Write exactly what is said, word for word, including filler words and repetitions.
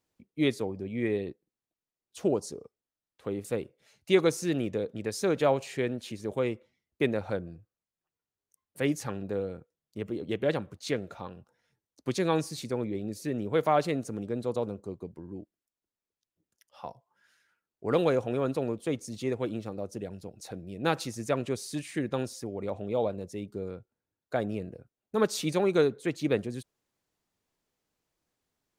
越走的越挫折、颓废。第二个是你的你的社交圈其实会变得很非常的，也不也不要讲不健康，不健康是其中的原因，是你会发现怎么你跟周遭的人格格不入。好，我认为红药丸中毒最直接的会影响到这两种层面，那其实这样就失去了当时我聊红药丸的这个概念了。那么其中一个最基本就是